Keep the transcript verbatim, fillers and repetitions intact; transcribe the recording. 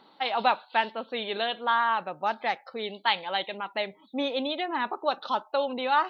ใช่ เอาแบบแฟนตาซีเลิศล่า แบบว่า Drag Queen แต่งอะไรกันมาเต็ม มีไอ้นี่ด้วยไหม ประกวด Costume ดีเปล่า?